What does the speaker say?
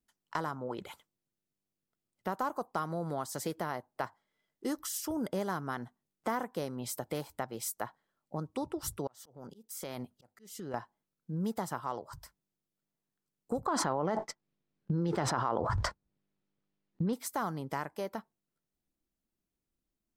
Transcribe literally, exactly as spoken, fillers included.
älä muiden. Tämä tarkoittaa muun muassa sitä, että yksi sun elämän tärkeimmistä tehtävistä on tutustua suhun itseen ja kysyä, mitä sä haluat. Kuka sä olet, mitä sä haluat. Miksi tämä on niin tärkeää?